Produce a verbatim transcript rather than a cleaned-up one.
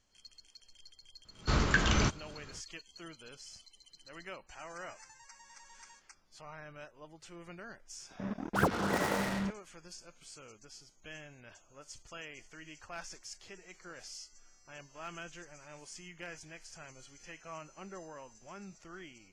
There's no way to skip through this. There we go, power up. So I am at level two of endurance. That'll do it for this episode. This has been Let's Play three D Classics Kid Icarus. I am Blamager, and I will see you guys next time as we take on Underworld one three.